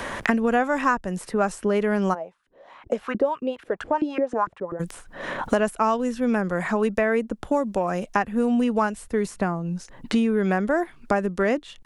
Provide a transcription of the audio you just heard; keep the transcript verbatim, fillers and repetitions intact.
And whatever happens to us later in life, if we don't meet for twenty years afterwards, let us always remember how we buried the poor boy at whom we once threw stones. Do you remember? By the bridge?